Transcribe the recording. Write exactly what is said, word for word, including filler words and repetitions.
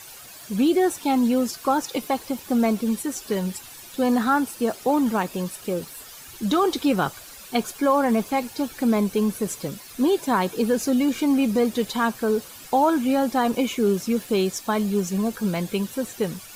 Readers can use cost-effective commenting systems to enhance their own writing skills. Don't give up. Explore an effective commenting system. MeTight is a solution we built to tackle all real-time issues you face while using a commenting system.